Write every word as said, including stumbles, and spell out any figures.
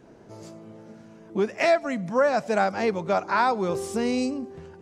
With every breath that I'm able, God, I will sing